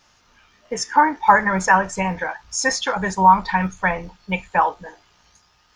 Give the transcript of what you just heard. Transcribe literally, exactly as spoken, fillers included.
His current partner is Alexandra, sister of his longtime friend Nick Feldman.